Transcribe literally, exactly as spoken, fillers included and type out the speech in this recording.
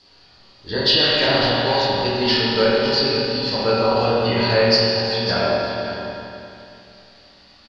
Jachier Khan remporte le British Open consécutif en battant Rodney Hayes en finale.